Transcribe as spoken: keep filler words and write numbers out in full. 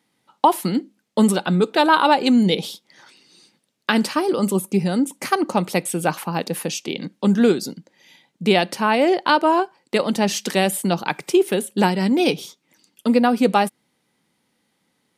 offen, unsere Amygdala aber eben nicht. Ein Teil unseres Gehirns kann komplexe Sachverhalte verstehen und lösen. Der Teil aber, der unter Stress noch aktiv ist, leider nicht. Und genau hier beißt